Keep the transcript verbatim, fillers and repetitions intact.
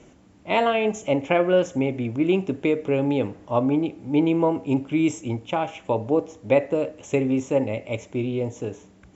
Airlines and travellers may be willing to pay premium or mini minimum increase in charge for both better service and experiences